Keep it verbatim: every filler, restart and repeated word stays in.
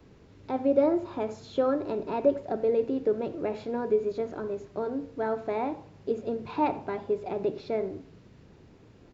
evidence has shown an addict's ability to make rational decisions on his own welfare is impaired by his addiction